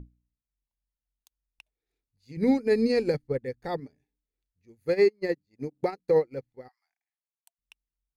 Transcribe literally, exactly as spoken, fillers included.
Dzinu nenie le ƒe ɖeka me. Dzovee nye dzinu gbãtɔ le ƒea me.